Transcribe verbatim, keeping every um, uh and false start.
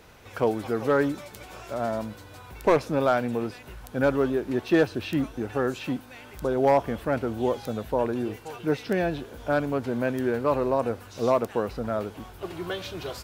Cows, they're very um, personal animals. In other words, you, you chase the sheep, you herd sheep, but you walk in front of goats and they follow you. They're strange animals in many ways, got a lot of, a lot of personality. You mentioned just